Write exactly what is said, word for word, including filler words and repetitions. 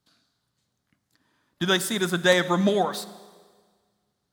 Do they see it as a day of remorse?